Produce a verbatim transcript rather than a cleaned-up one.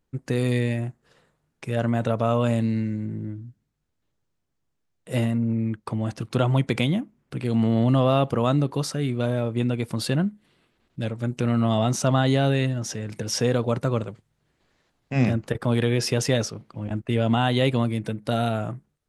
quedarme atrapado en, en como estructuras muy pequeñas, porque como uno va probando cosas y va viendo que funcionan, de repente uno no avanza más allá de, no sé, el tercero o cuarto acorde. Y Mm, antes como creo que sí hacía eso, como que antes iba más allá y como que intentaba